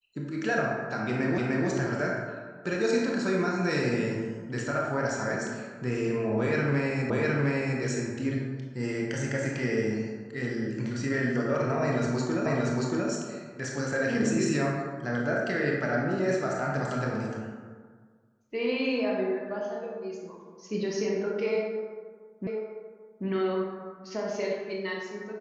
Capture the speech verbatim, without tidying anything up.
Y, y claro, también me, gu- me gusta, ¿verdad? Pero yo siento que soy más de, de estar afuera, ¿sabes? De moverme, moverme, de sentir eh, casi casi que el, inclusive el dolor, ¿no? En los músculos, en los músculos, después de hacer ejercicio. La verdad que para mí es bastante, bastante bonito. Sí, a mí me pasa lo mismo. Si yo siento que no, o sea, si al final siento